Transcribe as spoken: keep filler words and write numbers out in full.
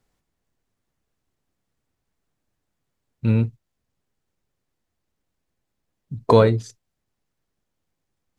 مم. كويس.